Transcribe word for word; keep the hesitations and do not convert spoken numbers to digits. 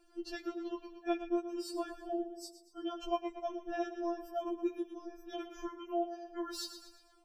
You take a look at what this life holds. We're not talking about a bad life, not a wicked life, not a criminal, or a